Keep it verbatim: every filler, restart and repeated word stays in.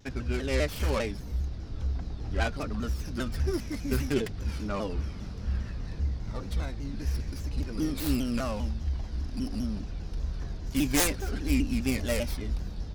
That's a good last choice. Y'all caught them listen to them. No. Are we trying to use this to keep them? Mm-mm, no. Mm-mm. Events, event last year.